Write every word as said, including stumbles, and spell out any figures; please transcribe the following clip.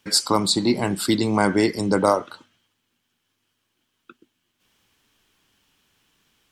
legs clumsily and feeling my way in the dark.